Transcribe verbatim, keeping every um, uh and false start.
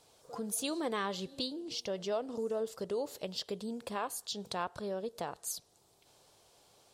Cun siu menaschi pign sto Gion Rudolf Caduff en scadin cass tschentar prioritads.